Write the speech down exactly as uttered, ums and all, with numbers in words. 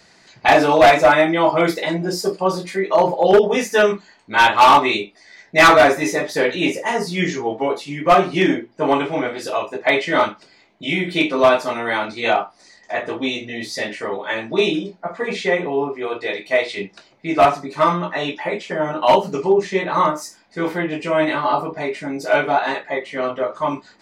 As always, I am your host and the suppository of all wisdom, Matt Harvey. Now guys, this episode is, as usual, brought to you by you, the wonderful members of the Patreon. You keep the lights on around here at the Weird News Central, and we appreciate all of your dedication. If you'd like to become a Patreon of the Bullshit Arts, feel free to join our other patrons over at patreon dot com